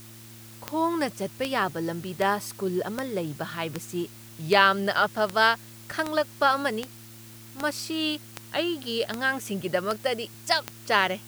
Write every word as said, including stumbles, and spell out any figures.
ꯈꯣꯡꯅ ꯆꯠꯄ ꯌꯥꯕ ꯂꯝꯕꯤꯗ ꯁ꯭ꯀꯨꯜ ꯑꯃ ꯂꯩꯕ ꯍꯥꯏꯕꯁꯤ ꯌꯥꯝꯅ ꯑꯐꯕ ꯈꯪꯂꯛꯄ ꯑꯃꯅꯤ꯫ ꯃꯁꯤ ꯑꯩꯒꯤ ꯑꯉꯥꯡꯁꯤꯡꯒꯤꯗꯃꯛꯇꯗꯤ ꯆꯞ ꯆꯥꯔꯦ꯫